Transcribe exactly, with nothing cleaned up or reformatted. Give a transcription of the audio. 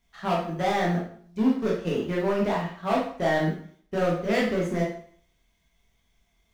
help them duplicate. You're going to help them build their business